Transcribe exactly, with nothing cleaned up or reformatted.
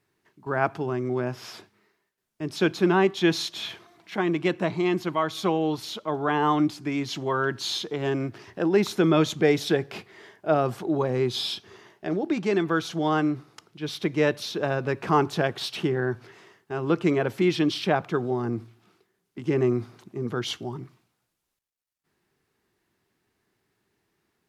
grappling with. And so tonight, just trying to get the hands of our souls around these words in at least the most basic of ways. And we'll begin in verse one, just to get uh, the context here, uh, looking at Ephesians chapter one, beginning in verse one.